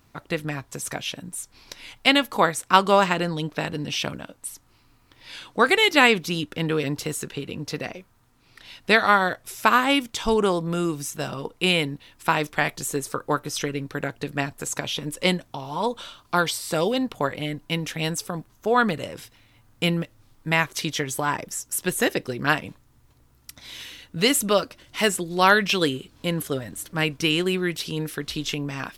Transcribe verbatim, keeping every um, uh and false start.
Octave math discussions. And of course, I'll go ahead and link that in the show notes. We're going to dive deep into anticipating today. There are five total moves, though, in five practices for orchestrating productive math discussions, and all are so important and transformative in math teachers' lives, specifically mine. This book has largely influenced my daily routine for teaching math,